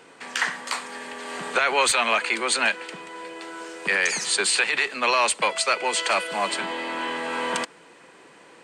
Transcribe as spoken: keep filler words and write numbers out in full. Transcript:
That was unlucky, wasn't it? Yeah, so to hit it in the last box, that was tough, Martin.